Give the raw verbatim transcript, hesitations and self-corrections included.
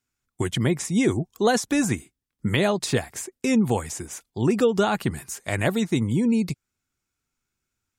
which makes you less busy. Mail checks, invoices, legal documents, and everything you need to